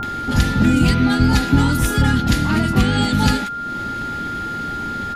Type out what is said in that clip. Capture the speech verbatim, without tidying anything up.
بيضمن لك نصرة على كل خط.